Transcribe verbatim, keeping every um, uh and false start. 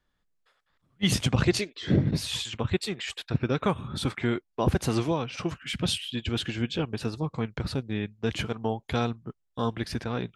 Oui, c'est du marketing. C'est du marketing, je suis tout à fait d'accord. Sauf que, bah, en fait, ça se voit. Je trouve que, je sais pas si tu tu vois ce que je veux dire, mais ça se voit quand une personne est naturellement calme, humble, et cetera.